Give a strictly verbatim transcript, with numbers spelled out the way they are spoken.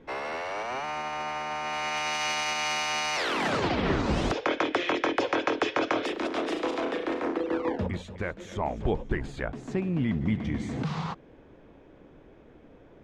Stetson, potência sem limites.